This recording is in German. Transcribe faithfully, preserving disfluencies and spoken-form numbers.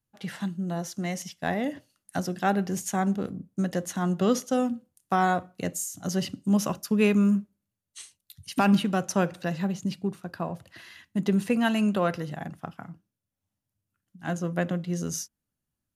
Die fanden das mäßig geil. Also gerade das Zahnb- mit der Zahnbürste war jetzt, also ich muss auch zugeben, ich war nicht überzeugt. Vielleicht habe ich es nicht gut verkauft. Mit dem Fingerling deutlich einfacher. Also wenn du dieses